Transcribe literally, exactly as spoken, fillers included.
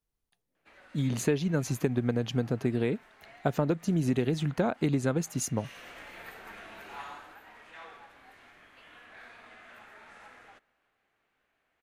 Il s'agit d'un système de management intégré afin d'optimiser les résultats et les investissements.